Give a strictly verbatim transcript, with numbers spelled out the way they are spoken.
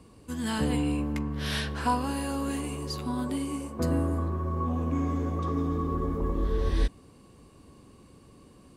Like how I always wanted to.